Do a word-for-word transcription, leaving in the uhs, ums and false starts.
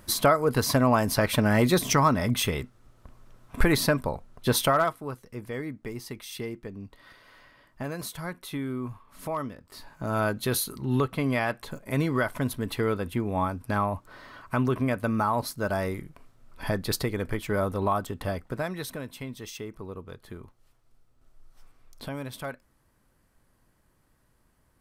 start with the centerline section, and I just draw an egg shape. Pretty simple. Just start off with a very basic shape and and then start to form it. Uh, just looking at any reference material that you want. Now, I'm looking at the mouse that I had just taken a picture of, the Logitech, but I'm just going to change the shape a little bit too. So I'm going to start